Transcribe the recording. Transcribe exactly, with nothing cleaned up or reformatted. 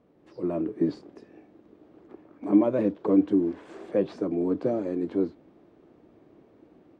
Orlando East. My mother had gone to fetch some water, and it was